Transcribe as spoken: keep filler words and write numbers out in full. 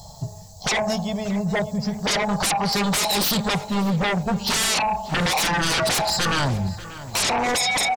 Kendi gibi nice küçüklerin kapısında ışık öptüğünü gördükçe bunu anlayacaksın.